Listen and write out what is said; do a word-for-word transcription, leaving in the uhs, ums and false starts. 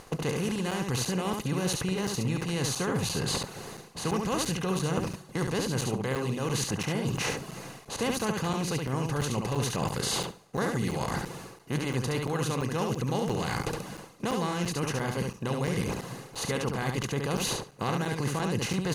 up to eighty-nine percent off U S P S and U P S services. So when postage goes up, your business will barely notice the change. Stamps dot com is like your own personal post office, wherever you are. You can even take orders on the go with the mobile app. No lines, no traffic, no waiting. Schedule package pickups, automatically find the cheapest